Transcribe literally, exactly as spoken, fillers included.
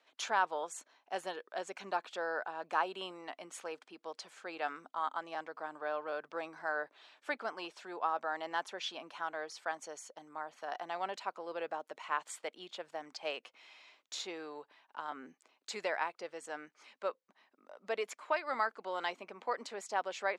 travels as a as a conductor, uh, guiding enslaved people to freedom uh, on the Underground Railroad, bring her frequently through Auburn, and that's where she encounters Francis and Martha. And I want to talk a little bit about the paths that each of them take to um, to their activism. But but it's quite remarkable, and I think important to establish right